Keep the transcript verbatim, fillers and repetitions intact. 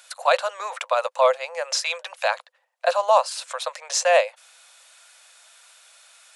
was quite unmoved by the parting and seemed, in fact, at a loss for something to say.